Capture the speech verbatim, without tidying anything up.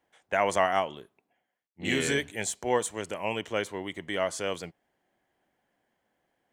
that was our outlet. Music yeah. and sports was the only place where we could be ourselves and